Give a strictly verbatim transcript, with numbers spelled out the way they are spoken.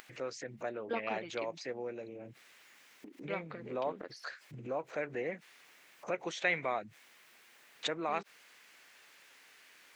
तो सिंपल हो ब्लॉक गया कर यार, देती जॉब हूँ से वो लगेगा। ब्लॉक नहीं कर देती हूँ ब्लॉक बस। ब्लॉक कर दे, पर कुछ टाइम बाद जब हम्म, लास्ट